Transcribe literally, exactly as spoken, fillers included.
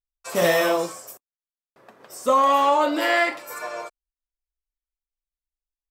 Tails, Sonic.